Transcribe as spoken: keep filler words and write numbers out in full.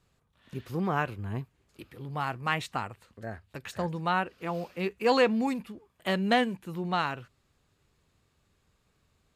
E pelo mar, não é? E pelo mar, mais tarde. É, a questão é. do mar, é um, ele é muito amante do mar.